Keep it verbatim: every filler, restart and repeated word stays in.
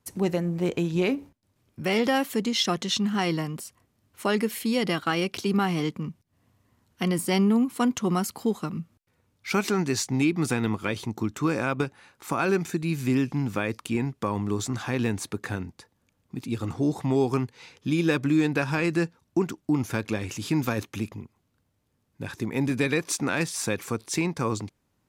within the E U. Wälder für die schottischen Highlands, Folge vier der Reihe Klimahelden. Eine Sendung von Thomas Kruchem. Schottland ist neben seinem reichen Kulturerbe vor allem für die wilden, weitgehend baumlosen Highlands bekannt. Mit ihren Hochmooren, lila blühender Heide und unvergleichlichen Waldblicken. Nach dem Ende der letzten Eiszeit vor zehntausend